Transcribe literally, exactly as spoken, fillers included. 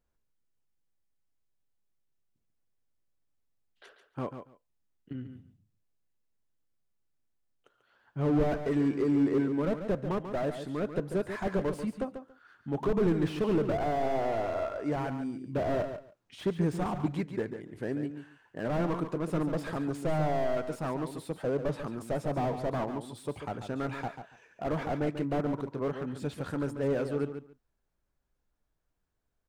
هو مم. هو ال- ال- المرتب ما ضعفش، المرتب زاد حاجة بسيطة، مقابل ان الشغل بقى يعني بقى شبه صعب جدا، يعني فاهمني. يعني بعد ما كنت مثلا بصحى من الساعة تسعة ونص الصبح، بقيت بصحى من الساعة سبعة وسبعة ونص الصبح علشان ألحق أروح أماكن. بعد ما كنت بروح المستشفى خمس دقايق أزور